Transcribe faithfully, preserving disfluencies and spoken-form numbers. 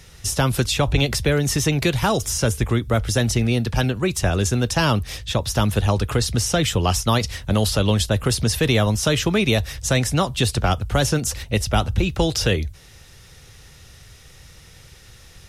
Stamford's shopping experience is in good health, says the group representing the independent retailers in the town. Shop Stamford held a Christmas social last night and also launched their Christmas video on social media, saying it's not just about the presents, it's about the people too.